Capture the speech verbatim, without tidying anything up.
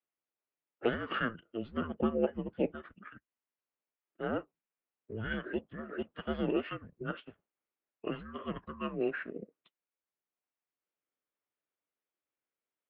أي خيمة، قصدي إن كل واحدة نطلع بيها في الخيمة، تمام؟ ودي نحط نحط كذا راشن ونشتغل، عايزين إحنا الاتنين نعمل عشرة.